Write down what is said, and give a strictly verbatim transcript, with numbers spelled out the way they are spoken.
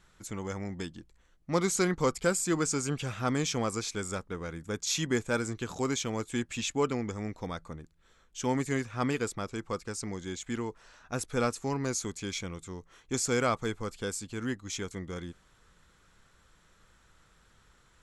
رو بهمون بگید. ما دوست داریم پادکستی رو بسازیم که همه شما ازش لذت ببرید و چی بهتر از این که خود شما توی پیشبردمون بهمون کمک کنید. شما میتونید همه قسمت‌های پادکست موج اچ پی رو از پلتفرم صوتی شنوتو یا سایر اپ‌های پادکستی که روی گوشیاتون دارید